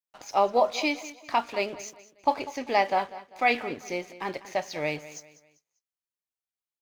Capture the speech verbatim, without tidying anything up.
are watches, cufflinks, pockets of leather, fragrances and accessories.